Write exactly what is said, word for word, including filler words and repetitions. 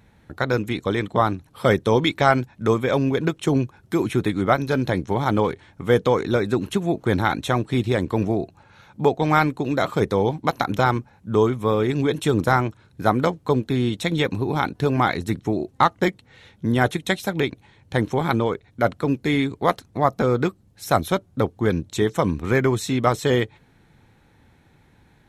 các đơn vị có liên quan, khởi tố bị can đối với ông Nguyễn Đức Trung, cựu Chủ tịch Ủy ban nhân dân thành phố Hà Nội về tội lợi dụng chức vụ quyền hạn trong khi thi hành công vụ. Bộ Công an cũng đã khởi tố bắt tạm giam đối với Nguyễn Trường Giang, giám đốc công ty trách nhiệm hữu hạn thương mại dịch vụ Arctic. Nhà chức trách xác định thành phố Hà Nội đặt công ty Wattwater Đức sản xuất độc quyền chế phẩm Redoxy ba C